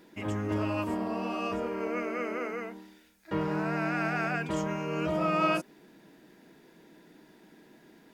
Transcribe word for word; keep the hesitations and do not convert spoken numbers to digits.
To the Father and to